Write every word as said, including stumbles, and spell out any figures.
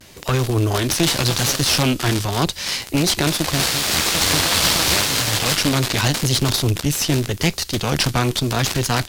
Euro neunzig, also das ist schon ein Wort. Nicht ganz so konkret. Bei der Deutschen Bank, die halten sich noch so ein bisschen bedeckt. Die Deutsche Bank zum Beispiel sagt,